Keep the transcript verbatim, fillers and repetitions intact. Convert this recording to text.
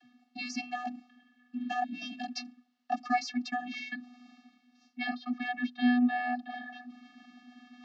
using that, that payment of Christ's return. Yeah, so if we understand that